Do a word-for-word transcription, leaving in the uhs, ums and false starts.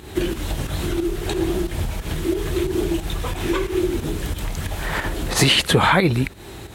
Sich zu heiligen